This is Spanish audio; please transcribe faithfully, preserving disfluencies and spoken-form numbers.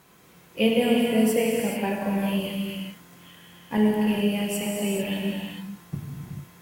Él le ofrece escapar con ella, a lo que ella acepta llorando.